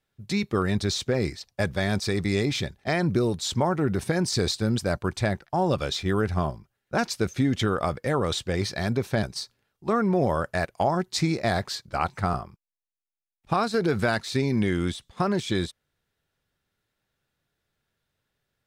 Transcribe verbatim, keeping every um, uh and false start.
deeper into space, advance aviation, and build smarter defense systems that protect all of us here at home. That's the future of aerospace and defense. Learn more at R T X dot com. Positive vaccine news punishes